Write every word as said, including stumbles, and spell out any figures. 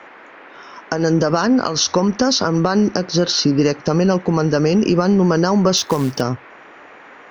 En endavant els comtes en van exercir directament el comandament i van nomenar un vescomte.